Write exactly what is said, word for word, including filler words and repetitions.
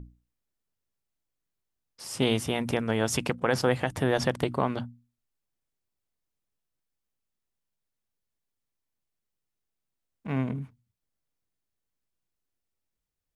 Sí, sí, entiendo yo. Así que por eso dejaste de hacer taekwondo. Mm,